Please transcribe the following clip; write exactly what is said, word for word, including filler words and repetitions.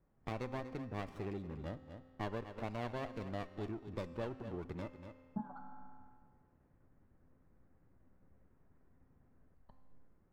അറവാക്കൻ ഭാഷകളിൽ നിന്ന് അവർ കനാവ എന്ന ഒരു ഡഗ്ഔട്ട് ബോട്ടിന്